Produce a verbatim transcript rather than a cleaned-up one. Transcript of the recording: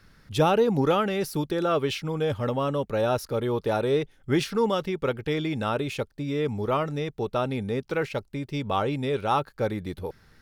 જ્યારે મુરાણે સૂતેલા વિષ્ણુને હણવાનો પ્રયાસ કર્યો ત્યારે વિષ્ણુમાંથી પ્રગટેલી નારી શક્તિએ મુરાણને પોતાની નેત્ર શક્તિથી બાળીને રાખ કરી દીધો.